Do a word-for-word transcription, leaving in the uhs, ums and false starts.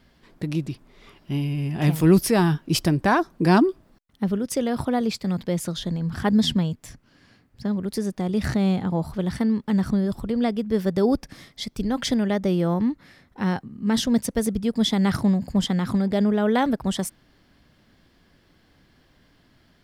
תגידי, האבולוציה השתנתה גם? האבולוציה לא יכולה להשתנות בעשר שנים, חד משמעית. האבולוציה זה תהליך ארוך, ולכן אנחנו יכולים להגיד בוודאות שתינוק שנולד היום, מה שהוא מצפה זה בדיוק כמו שאנחנו, כמו שאנחנו הגענו לעולם, וכמו שה...